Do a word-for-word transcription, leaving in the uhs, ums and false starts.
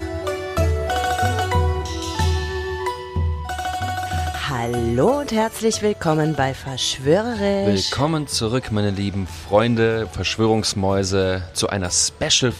Hallo und herzlich willkommen bei Verschwörerisch. Willkommen zurück, meine lieben Freunde, Verschwörungsmäuse, zu einer Special